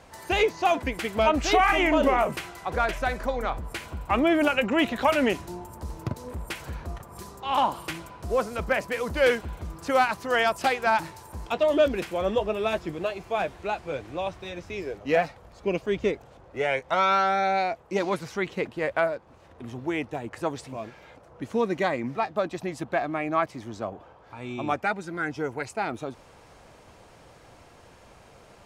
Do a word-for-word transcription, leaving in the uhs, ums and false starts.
Say something, big man. I'm Say trying, bruv. I'll go same corner. I'm moving like the Greek economy. Ah, oh, wasn't the best, but it'll do. Two out of three, I'll take that. I don't remember this one, I'm not going to lie to you, but ninety-five, Blackburn, last day of the season. Yeah. Scored a free kick. Yeah, uh, yeah, it was a free kick, yeah. Uh, it was a weird day, because obviously, Fun. before the game, Blackburn just needs a better Man United's result. Aye. And my dad was the manager of West Ham, so I was